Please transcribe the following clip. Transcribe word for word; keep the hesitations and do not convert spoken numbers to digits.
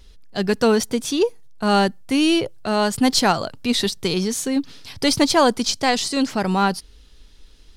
готовой статьи ты сначала пишешь тезисы, то есть сначала ты читаешь всю информацию,